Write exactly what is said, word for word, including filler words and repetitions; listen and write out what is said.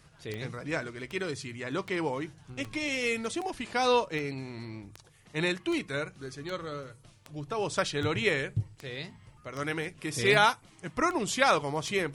Sí. En realidad, lo que le quiero decir y a lo que voy mm. es que nos hemos fijado en, en el Twitter del señor Gustavo Sallé Laurier, sí. perdóneme, que sí. se ha pronunciado, como siempre,